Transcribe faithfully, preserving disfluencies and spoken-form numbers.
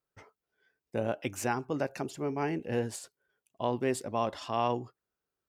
The example that comes to my mind is always about how